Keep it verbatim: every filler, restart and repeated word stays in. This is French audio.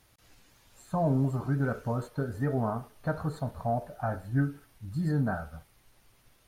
cent onze rue de la Poste, zéro un, quatre cent trente à Vieux-d'Izenave